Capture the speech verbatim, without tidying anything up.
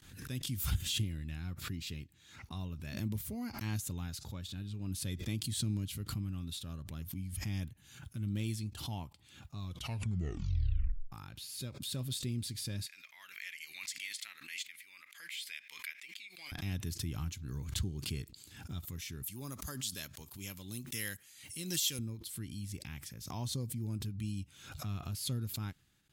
Thank you for sharing that. I appreciate all of that. And before I ask the last question, I just want to say thank you so much for coming on the Startup Life. We've had an amazing talk uh, talking about uh, self, self-esteem, success, and the art of etiquette. Once again, Startup Nation, if you want to purchase that book, I think you want to add this to your entrepreneurial toolkit uh, for sure. If you want to purchase that book, we have a link there in the show notes for easy access. Also, if you want to be uh, a certified